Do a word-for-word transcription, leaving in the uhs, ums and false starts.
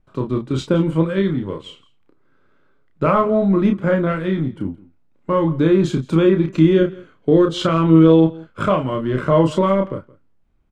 dat het de stem van Eli was. Daarom liep hij naar Eli toe. Maar ook deze tweede keer hoort Samuel: ga maar weer gauw slapen.